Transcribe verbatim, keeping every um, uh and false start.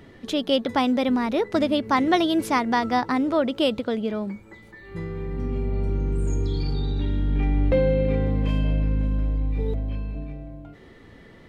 கேட்டு பயன்பெறுமாறு புதுகை பண்பலையின் சார்பாக அன்போடு கேட்டுக்கொள்கிறோம்.